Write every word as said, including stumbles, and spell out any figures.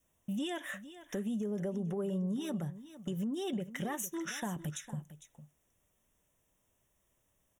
вверх, то видела голубое небо и в небе красную шапочку.